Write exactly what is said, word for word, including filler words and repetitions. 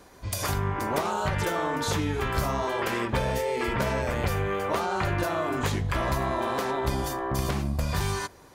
Why don't you call me, baby? Why don't you call?